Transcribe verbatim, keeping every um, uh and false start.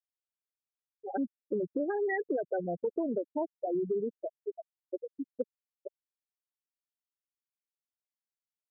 あ、でも市販のやつだったらもうほとんどパスタ茹でるしかしてないけど、